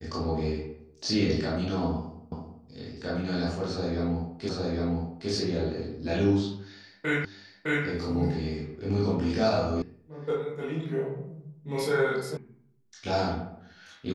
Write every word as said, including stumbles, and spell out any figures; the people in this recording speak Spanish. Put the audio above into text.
Es como que, sí, el camino, el camino de la fuerza, digamos, digamos, ¿qué sería el- el- la luz? Es como Ujú. que es muy complicado, Mantenerte limpio. No sé, se- claro.